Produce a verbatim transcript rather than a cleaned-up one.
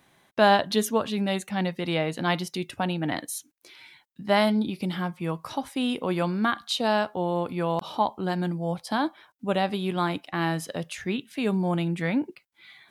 But just watching those kind of videos, and I just do twenty minutes. Then you can have your coffee or your matcha or your hot lemon water, whatever you like as a treat for your morning drink.